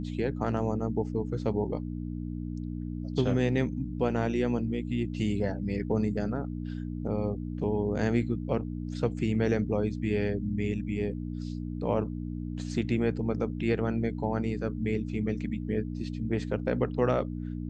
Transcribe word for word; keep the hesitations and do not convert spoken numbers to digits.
किया है, खाना वाना बुफे वुफे सब होगा। तो अच्छा। मैंने बना लिया मन में कि ठीक है मेरे को नहीं जाना। अ, तो ऐवी कुछ- और सब फीमेल एम्प्लॉयज़ भी है, मेल भी है। तो और सिटी में तो मतलब टीयर वन में कौन ही सब मेल फीमेल के बीच में डिस्टिंग्विश करता है, बट थोड़ा